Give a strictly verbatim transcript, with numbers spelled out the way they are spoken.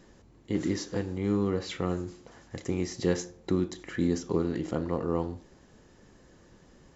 it is a new restaurant I think it's just two to three years old if I'm not wrong